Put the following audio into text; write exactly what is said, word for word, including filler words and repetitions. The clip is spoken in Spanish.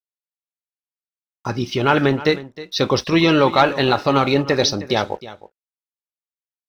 Adicionalmente, se construye un local en la zona oriente de Santiago.